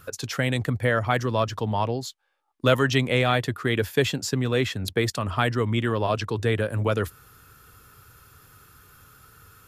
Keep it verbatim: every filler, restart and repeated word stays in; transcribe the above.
to train and compare hydrological models, leveraging A I to create efficient simulations based on hydrometeorological data and weather